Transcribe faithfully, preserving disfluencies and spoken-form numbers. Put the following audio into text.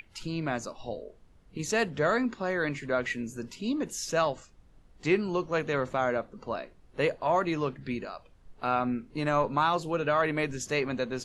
team as a whole. He said during player introductions, the team itself didn't look like they were fired up to play. They already looked beat up. Um, you know, Miles Wood had already made the statement that this